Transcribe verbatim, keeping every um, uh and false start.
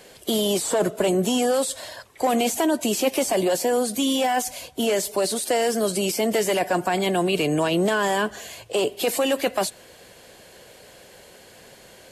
y sorprendidos con esta noticia que salió hace dos días y después ustedes nos dicen desde la campaña, no, miren, no hay nada. Eh, ¿Qué fue lo que pasó?